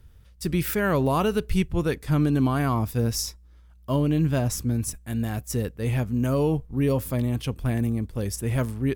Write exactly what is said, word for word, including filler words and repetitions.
To be fair, a lot of the people that come into my office own investments, and that's it. They have no real financial planning in place. They have re-